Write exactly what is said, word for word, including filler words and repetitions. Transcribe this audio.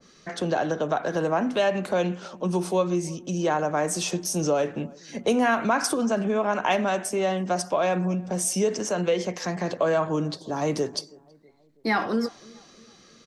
alle relevant werden können und wovor wir sie idealerweise schützen sollten. Inga, magst du unseren Hörern einmal erzählen, was bei eurem Hund passiert ist, an welcher Krankheit euer Hund leidet? Ja, unsere